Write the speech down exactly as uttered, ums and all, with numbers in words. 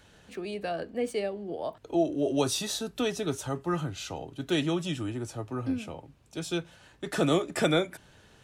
主义的那些我我我我其实对这个词儿不是很熟，就对优绩主义这个词儿不是很熟、嗯、就是可能可能